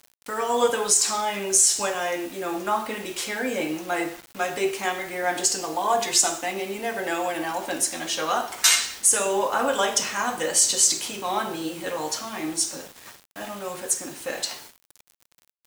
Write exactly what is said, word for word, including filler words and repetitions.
For all of those times when I'm, you know, not going to be carrying my, my big camera gear, I'm just in the lodge or something, and you never know when an elephant's going to show up. So I would like to have this just to keep on me at all times, but I don't know if it's going to fit.